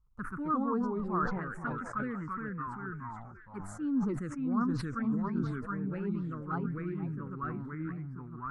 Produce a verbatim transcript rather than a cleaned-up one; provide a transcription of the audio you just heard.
The four-voiced part has such clearness now. It seems as if warm spring breeze waving the light.